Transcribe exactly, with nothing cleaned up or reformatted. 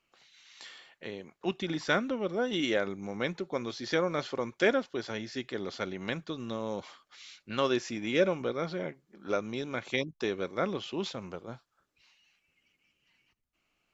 eh, utilizando, ¿verdad? Y al momento cuando se hicieron las fronteras, pues ahí sí que los alimentos no, no decidieron, ¿verdad? O sea, la misma gente, ¿verdad? Los usan, ¿verdad?